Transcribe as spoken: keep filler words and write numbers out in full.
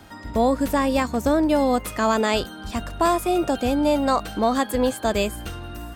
防腐剤や保存料を使わない ひゃくパーセント 天然の毛髪ミストです。